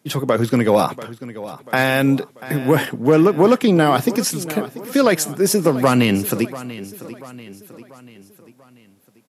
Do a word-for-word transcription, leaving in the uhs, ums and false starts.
you talk about who's going to go up, who's going to go up, and we're we're, look, we're looking now. I think it's. I feel like this is the run in for the.